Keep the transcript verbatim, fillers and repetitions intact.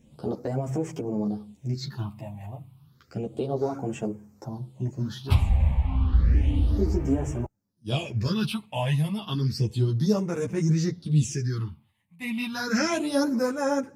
Kanıtlayamazsınız ki bunu bana. Niçin kanıtlayamayalım? Kanıtlayın, o zaman konuşalım. Tamam, bunu konuşacağız. Peki diyersem. Ya bana çok Ayhan'ı anımsatıyor. Bir anda rap'e girecek gibi hissediyorum. Deliler her yerdeler.